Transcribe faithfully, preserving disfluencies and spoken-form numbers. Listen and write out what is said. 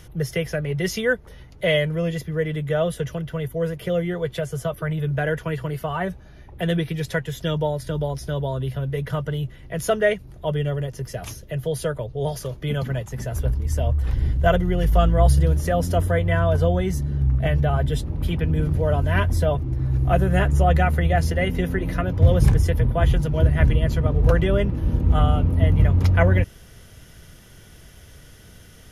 mistakes I made this year and really just be ready to go. So twenty twenty-four is a killer year, which sets us up for an even better twenty twenty-five. And then we can just start to snowball and snowball and snowball and become a big company. And someday I'll be an overnight success. And Full Circle will also be an overnight success with me. So that'll be really fun. We're also doing sales stuff right now, as always, and uh, just keeping moving forward on that. So other than that, that's all I got for you guys today. Feel free to comment below with specific questions. I'm more than happy to answer about what we're doing um, and, you know, how we're going to